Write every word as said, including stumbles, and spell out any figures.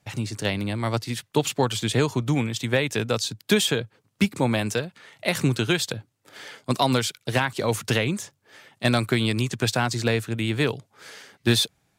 technische trainingen. Maar wat die topsporters dus heel goed doen, is die weten dat ze tussen piekmomenten echt moeten rusten. Want anders raak je overtraind en dan kun je niet de prestaties leveren die je wil. Dus